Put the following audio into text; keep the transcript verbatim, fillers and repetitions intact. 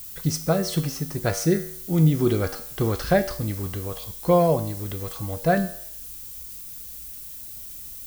ce qui se passe, ce qui s'était passé au niveau de votre, de votre être, au niveau de votre corps, au niveau de votre mental.